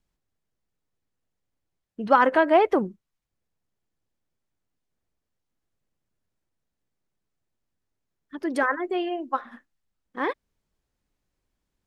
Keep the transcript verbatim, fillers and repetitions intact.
द्वारका गए तुम? हाँ तो जाना चाहिए वहां। हाँ।